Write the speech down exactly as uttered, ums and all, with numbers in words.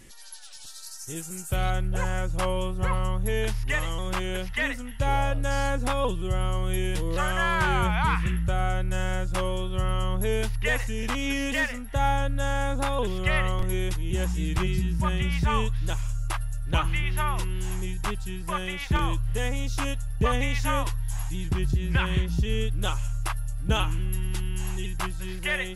Here's some thottin' assholes around here, around here. Here's some thottin' assholes around here, around here. Here's some thottin' assholes around here. Yes it is. Here's some thottin' assholes around here. Yes it is. Ain't shit, nah, nah. Mm, these bitches ain't shit. They ain't shit. They ain't shit. These bitches ain't shit. Nah, nah. Mm, these bitches ain't.